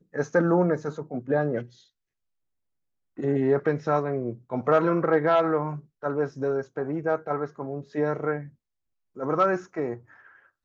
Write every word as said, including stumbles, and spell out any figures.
este lunes es su cumpleaños. Y he pensado en comprarle un regalo, tal vez de despedida, tal vez como un cierre. La verdad es que